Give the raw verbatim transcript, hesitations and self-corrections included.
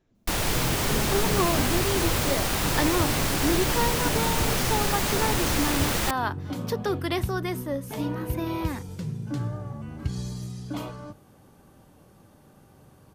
どうも、ジェリーです。あの、乗り換えの電車を間違えてしまいました。ちょっと遅れそうです。すいません。